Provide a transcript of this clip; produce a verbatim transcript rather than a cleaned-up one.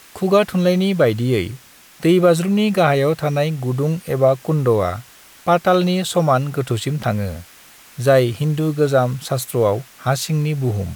खुगाथुनलाइनि बायदियै, दैबाज्रुमनि गाहायाव थानाय गुदुं एबा कुंडआ पातालनि समान गोथौसिम थाङो, जाय हिन्दु गोजाम सास्थ्रआव हा सिंनि बुहुम।